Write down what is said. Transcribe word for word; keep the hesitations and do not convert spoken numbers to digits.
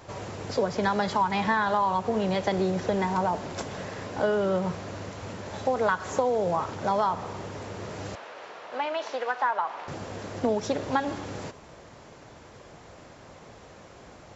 สวดชินบัญชรให้ห้ารอบแล้วพรุ่งนี้เนี่ยจะดีขึ้นนะแล้วแบบเออโคตรรักโซ่อะแล้วแบบไม่ไม่คิดว่าจะแบบหนูคิดมัน